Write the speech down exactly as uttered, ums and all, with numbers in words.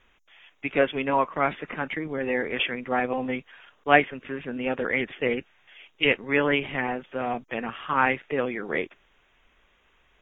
because we know across the country where they're issuing drive-only licenses in the other eight states, it really has uh, been a high failure rate.